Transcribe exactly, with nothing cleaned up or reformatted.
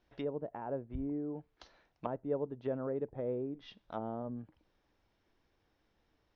be able to add a view, might be able to generate a page. Um,